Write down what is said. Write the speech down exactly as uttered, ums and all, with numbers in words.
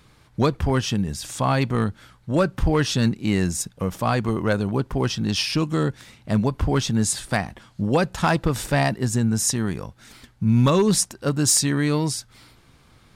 What portion is fiber? What portion is, or fiber rather, what portion is sugar and what portion is fat? What type of fat is in the cereal? Most of the cereals